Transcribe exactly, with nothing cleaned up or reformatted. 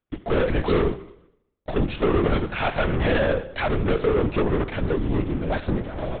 고야기를 컨트롤을 하고 가상해 다른 데서 원격으로 이렇게 한다는 얘기인 것 같습니다.